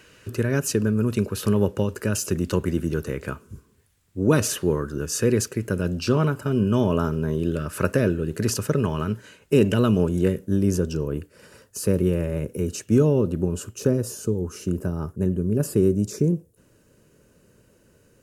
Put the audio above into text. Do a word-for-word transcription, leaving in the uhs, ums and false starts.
Tutti ragazzi e benvenuti in questo nuovo podcast di Topi di Videoteca. Westworld, serie scritta da Jonathan Nolan, il fratello di Christopher Nolan, e dalla moglie Lisa Joy. Serie H B O di buon successo, uscita nel duemilasedici.